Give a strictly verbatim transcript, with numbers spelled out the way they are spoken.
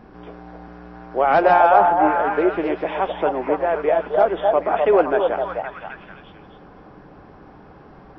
وعلى أهل البيت أن يتحصنوا بذا بأذكار الصباح والمساء.